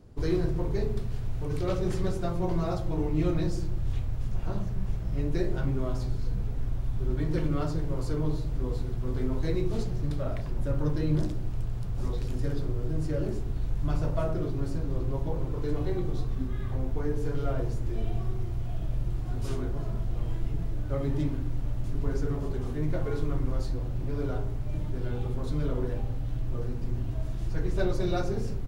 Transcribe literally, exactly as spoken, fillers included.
proteínas. ¿Por qué? Porque todas las enzimas están formadas por uniones ajá, entre aminoácidos. De los veinte aminoácidos que conocemos, los proteinogénicos, que sirven para sintetizar proteína, los esenciales o los no esenciales, más aparte los no, los no, no proteinogénicos, como puede ser la, este, la ornitina, que puede ser no proteinogénica, pero es un aminoácido, de la, de la transformación de la urea, la ornitina. O sea, aquí están los enlaces.